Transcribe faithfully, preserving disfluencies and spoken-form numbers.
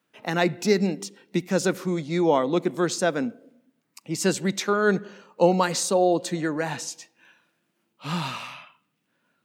And I didn't because of who you are. Look at verse seven. He says, return, O my soul, to your rest.